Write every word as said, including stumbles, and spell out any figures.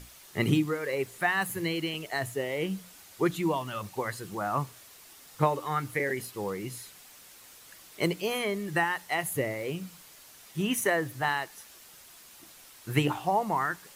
And he wrote a fascinating essay, which you all know, of course, as well, called On Fairy Stories. And in that essay, he says that the hallmark